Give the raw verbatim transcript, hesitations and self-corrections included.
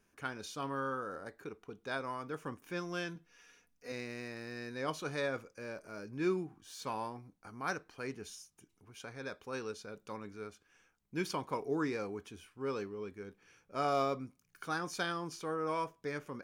kind of summer. I could have put that on. They're from Finland, and they also have a, a new song. I might have played this. I wish I had that playlist. That don't exist. New song called Oreo, which is really, really good. Um, Clown Sound started off, band from